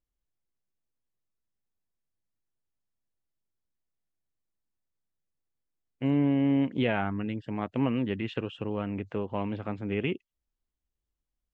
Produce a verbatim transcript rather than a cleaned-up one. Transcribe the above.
Hmm, ya mending sama temen jadi seru-seruan gitu. Kalau misalkan sendiri,